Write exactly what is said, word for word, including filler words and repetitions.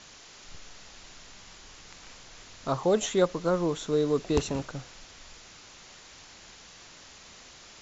А хочешь я покажу своего песенка?